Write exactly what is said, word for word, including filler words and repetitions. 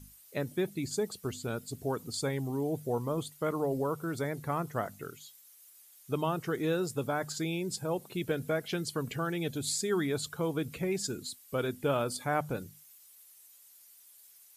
and fifty-six percent support the same rule for most federal workers and contractors. The mantra is the vaccines help keep infections from turning into serious COVID cases, but it does happen.